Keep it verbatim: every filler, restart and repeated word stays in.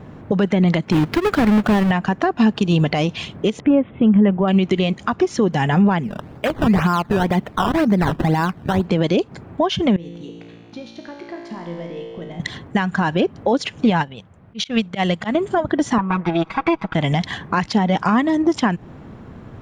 ඔබ දැනගත යුතුම කරුණු කාරණා කතා බහ කිරීමටයි S B S සිංහල ගුවන් විදුලියෙන් අපි සූදානම් වන්නේ. ඒ සඳහා අපි අදත් ආරාධනා කළා වෛද්‍යවරයෙක්, පෝෂණ වේදිකයෙක්, ජ්‍යෙෂ්ඨ කතිකාචාර්යවරයෙක් වන ලංකාවෙත් ඕස්ට්‍රේලියාවෙත් විශ්වවිද්‍යාල ගණනාවකට සම්බන්ධ වී කටයුතු කරන ආචාර්ය ආනන්ද චන්ද